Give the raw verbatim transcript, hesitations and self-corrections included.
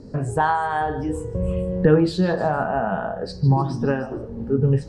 amizades. Então isso uh, uh, mostra tudo no